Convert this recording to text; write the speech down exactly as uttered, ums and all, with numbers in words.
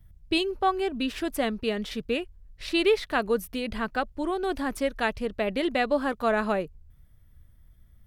Ping পংয়ের বিশ্ব চ্যাম্পিয়নশিপে শিরীষ কাগজ দিয়ে ঢাকা পুরোনো ধাঁচের কাঠের প্যাডেল ব্যবহার করা হয়।